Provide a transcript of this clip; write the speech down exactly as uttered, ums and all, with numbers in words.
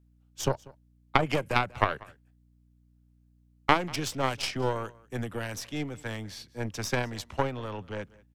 So I get that part. I'm just not sure in the grand scheme of things, and to Sammy's point a little bit,